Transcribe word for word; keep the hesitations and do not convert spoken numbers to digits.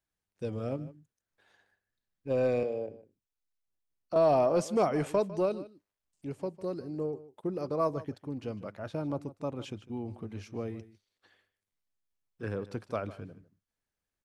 تمام. آه, آه اسمع، يفضل يفضل إنه كل أغراضك تكون جنبك عشان ما تضطرش تقوم كل شوي آه، وتقطع الفيلم.